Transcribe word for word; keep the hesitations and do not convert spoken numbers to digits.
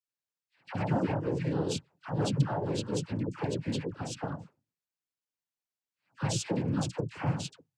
I said it must have passed.